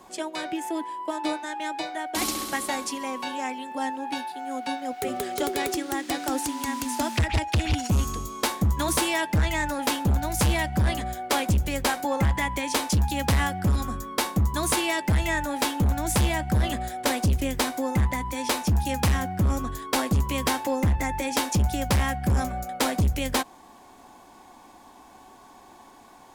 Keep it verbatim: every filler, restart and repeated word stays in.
É um absurdo quando na minha bunda bate. Passa de leve a língua no biquinho do meu peito. Joga de lado a calcinha, me soca daquele jeito. Não se acanha novinho, não se acanha. Pode pegar bolada até gente quebrar a cama. Não se acanha novinho, não se acanha. Pode pegar bolada até gente quebrar a cama. Pode pegar bolada até gente quebrar a cama. Pode pegar